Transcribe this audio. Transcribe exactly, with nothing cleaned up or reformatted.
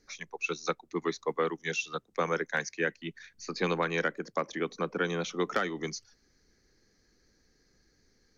właśnie poprzez zakupy wojskowe, również zakupy amerykańskie, jak i stacjonowanie rakiet Patriot na terenie naszego kraju, więc